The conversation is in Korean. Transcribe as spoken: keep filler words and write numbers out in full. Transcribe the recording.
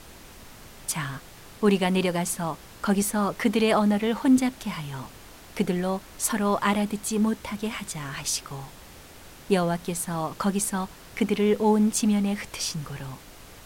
자, 우리가 내려가서 거기서 그들의 언어를 혼잡케 하여 그들로 서로 알아듣지 못하게 하자 하시고 여호와께서 거기서 그들을 온 지면에 흩으신 고로